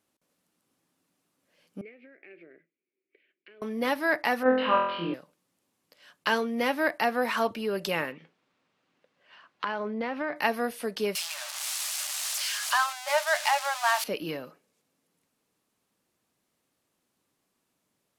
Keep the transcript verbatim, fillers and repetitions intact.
Never ever. I'll never ever talk to you. I'll never ever help you again. I'll never ever forgive you. I'll never ever laugh at you.